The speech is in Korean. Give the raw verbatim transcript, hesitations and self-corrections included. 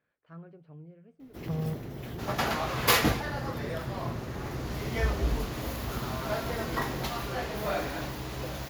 당을 좀 정리를 했으면 좋겠어요.